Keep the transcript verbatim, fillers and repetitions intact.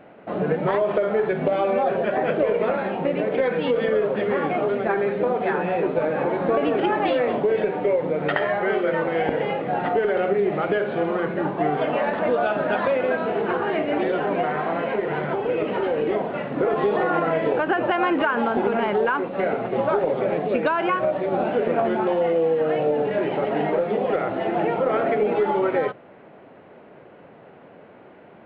Una volta al mese ballo, c'è il suo divertimento. Quella scordati, quella non è, quella era prima, adesso non è più quella. Scusa, da bene? Cosa stai mangiando, Antonella? Cicoria? Quello, sì, però anche con quello elettrico.